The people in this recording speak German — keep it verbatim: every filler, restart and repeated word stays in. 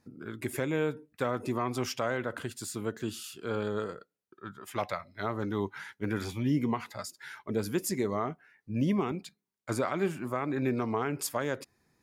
Gefälle, da die waren so steil, da kriegtest du wirklich äh, Flattern, ja, wenn du wenn du das noch nie gemacht hast. Und das Witzige war, niemand, also alle waren in den normalen Zweier